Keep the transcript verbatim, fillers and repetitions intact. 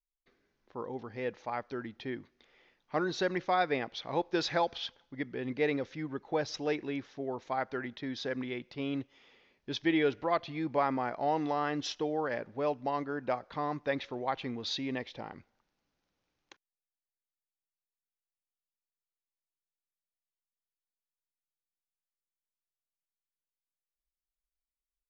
for overhead five thirty-two. one hundred seventy-five amps. I hope this helps. We've been getting a few requests lately for five thirty-two seventy eighteen. This video is brought to you by my online store at weldmonger dot com. Thanks for watching. We'll see you next time.